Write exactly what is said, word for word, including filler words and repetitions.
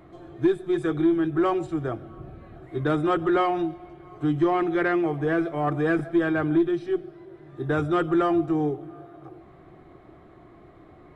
This peace agreement belongs to them. It does not belong to John Garang of the or the S P L M leadership. It does not belong to